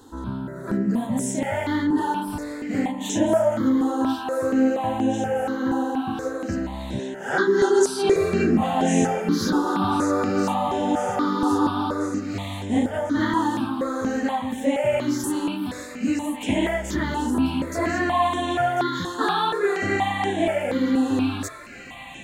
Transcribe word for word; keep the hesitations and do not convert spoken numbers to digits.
I'm gonna stand up and show you. I'm gonna sing my own song, and no matter what I'm facing, you can't tell me down. I'm ready.